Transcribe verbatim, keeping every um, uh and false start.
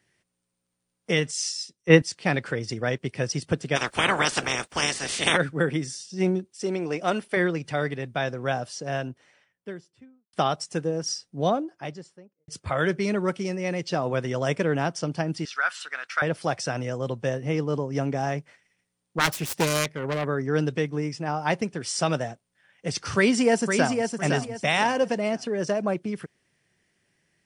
it's it's kind of crazy, right? Because he's put together quite a resume of plays this year where he's seem, seemingly unfairly targeted by the refs. And there's two thoughts to this. One, I just think it's part of being a rookie in the N H L, whether you like it or not. Sometimes these refs are going to try to flex on you a little bit. Hey, little young guy, watch your stick or whatever. You're in the big leagues now. I think there's some of that. As crazy as it crazy sounds, as it and sounds, as bad of an answer as that might be for